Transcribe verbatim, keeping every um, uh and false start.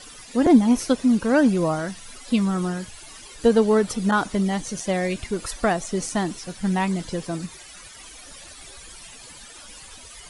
"What a nice-looking girl you are," he murmured, though the words had not been necessary to express his sense of her magnetism.